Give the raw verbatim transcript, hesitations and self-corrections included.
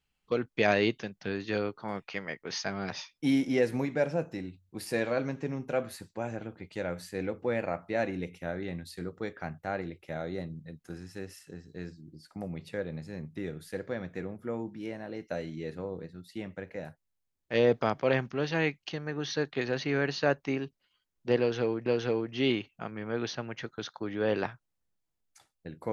golpeadito, entonces yo como que me gusta más. Y, y es muy versátil. Usted realmente en un trap usted puede hacer lo que quiera. Usted lo puede rapear y le queda bien. Usted lo puede cantar y le queda bien. Entonces es, es, es, es como muy chévere en ese sentido. Usted le puede meter un flow bien aleta y eso, eso siempre queda. Epa, por ejemplo, ¿sabe quién me gusta que es así versátil? De los, O- los O G, a mí me gusta mucho Cosculluela. El